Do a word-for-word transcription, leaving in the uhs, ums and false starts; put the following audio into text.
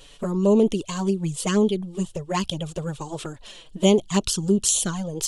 For a moment the alley resounded with the racket of the revolver, then absolute silence